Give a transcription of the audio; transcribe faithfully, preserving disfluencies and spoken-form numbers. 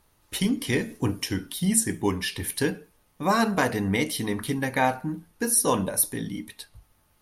Pinke und türkise Buntstifte waren bei den Mädchen im Kindergarten besonders beliebt.